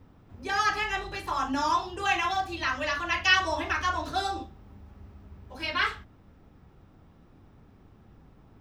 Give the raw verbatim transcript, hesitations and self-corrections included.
ยอดถ้างั้นมึงไปสอนน้องมึงด้วยนะว่าทีหลังเวลาเขานัดเก้าโมงให้มาเก้าโมงครึ่งโอเคปะ